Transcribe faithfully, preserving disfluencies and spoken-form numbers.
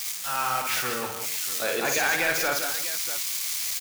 Ah, uh, true. Like, I, I guess that's